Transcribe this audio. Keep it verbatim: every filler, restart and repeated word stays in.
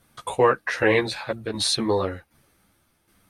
Court trains had been similar.